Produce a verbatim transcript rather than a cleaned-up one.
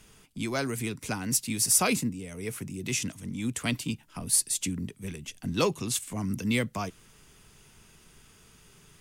U L revealed plans to use a site in the area for the addition of a new twenty-house student village, and locals from the nearby